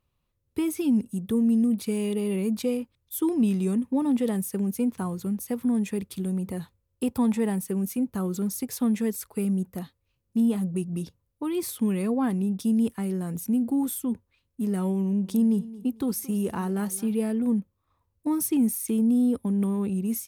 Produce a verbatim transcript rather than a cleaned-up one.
Basin Ìdominú jẹ́ẹ́rẹ́ rẹ̀ jẹ́ two million one hundred seventeen thousand seven hundred kilometre eight hundred seventeen thousand six hundred square metre ní agbègbè. Orísun rẹ̀ wà ní Guinea Islands ní gúúsù ìlà-oòrùn Guinea nítòsí ààlà Sierra Leone. Wọ́n sì ń ṣe ní ọ̀nà ìrísí